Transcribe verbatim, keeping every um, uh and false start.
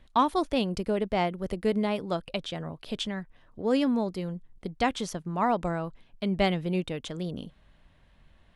Awful thing to go to bed with a goodnight look at General Kitchener, William Muldoon, the Duchess of Marlborough, and Benvenuto Cellini.